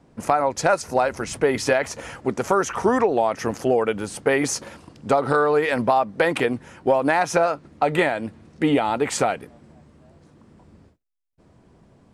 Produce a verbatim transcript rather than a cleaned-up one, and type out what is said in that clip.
Final test flight for SpaceX with the first crew to launch from Florida to space. Doug Hurley and Bob Behnken. Well, NASA, again, beyond excited.